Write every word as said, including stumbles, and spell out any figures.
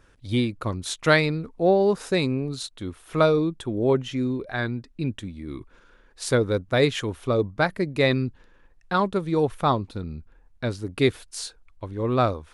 Ye constrain all things to flow towards you and into you, so that they shall flow back again out of your fountain as the gifts of your love.